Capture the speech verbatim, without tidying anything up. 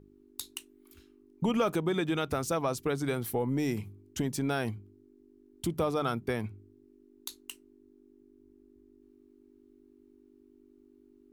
Goodluck Ebele Jonathan served as president for May twenty-ninth, two thousand ten.